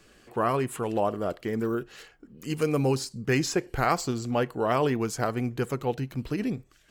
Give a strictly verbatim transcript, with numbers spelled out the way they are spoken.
Riley for a lot of that game. There were even the most basic passes Mike Riley was having difficulty completing.